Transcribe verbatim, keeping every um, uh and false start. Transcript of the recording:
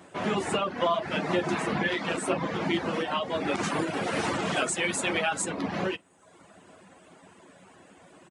Feel so buff and get as big as some of the people we have on the tour. No, seriously, we have some pretty